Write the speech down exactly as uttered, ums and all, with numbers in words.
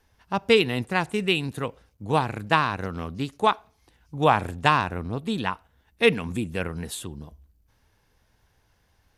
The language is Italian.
Appena entrati dentro, guardarono di qua, guardarono di là e non videro nessuno.